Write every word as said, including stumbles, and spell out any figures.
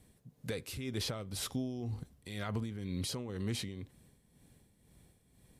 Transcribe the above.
that kid that shot up the school, and I believe in somewhere in Michigan,